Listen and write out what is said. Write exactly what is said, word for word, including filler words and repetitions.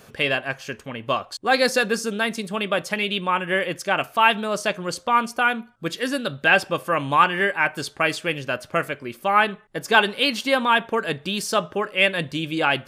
pay that extra twenty bucks. Like I said, this is a nineteen twenty by ten eighty monitor. It's got a five millisecond response time, which isn't the best, but for a monitor at this price range, that's perfectly fine. It's got an H D M I port, a D sub port, and a D V I